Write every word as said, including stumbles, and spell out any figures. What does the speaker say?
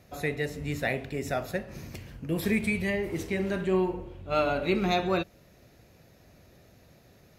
से जैसे जी साइड के हिसाब से। दूसरी चीज़ है इसके अंदर जो रिम है वो